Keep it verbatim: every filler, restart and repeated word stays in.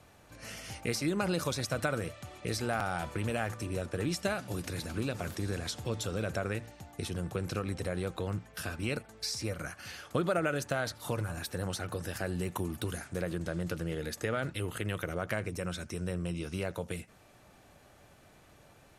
Eh, sin ir más lejos, esta tarde es la primera actividad prevista, hoy tres de abril, a partir de las ocho de la tarde. Es un encuentro literario con Javier Sierra. Hoy, para hablar de estas jornadas, tenemos al concejal de Cultura del Ayuntamiento de Miguel Esteban, Eugenio Caravaca, que ya nos atiende en Mediodía Cope.